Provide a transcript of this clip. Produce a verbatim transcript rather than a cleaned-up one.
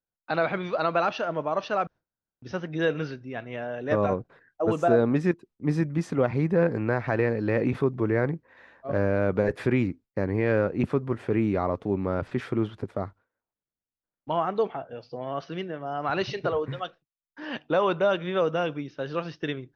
انا بحب انا ما بلعبش انا ما بعرفش العب بيسات الجديده اللي نزلت دي، يعني هي اللي هي اه. بتاعت اول بس بقى. ميزة ميزة بيس الوحيدة انها حاليا اللي هي اي فوتبول يعني، اه آه بقت فري، يعني هي اي فوتبول فري على طول، ما فيش فلوس بتدفعها. ما هو عندهم حق يا اسطى، ما هو اصل مين، ما- معلش انت لو قدامك لو قدامك فيفا قدامك بيس هتروح تشتري مين؟